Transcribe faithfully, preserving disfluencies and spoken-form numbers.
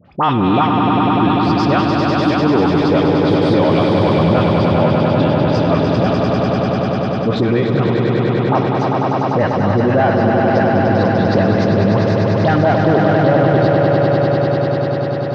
Alla fysiska, psykologiska och sociala förhållanden har betydelse för arbetskraften. Och så är det allt. Rätten till det där som exempelvis också kan där påverka arbetskraften.